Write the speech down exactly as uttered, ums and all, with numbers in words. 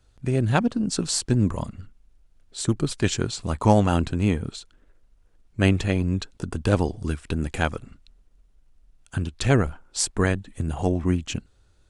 The inhabitants of Spinbronn, superstitious like all mountaineers, maintained that the devil lived in the cavern, and a terror spread in the whole region.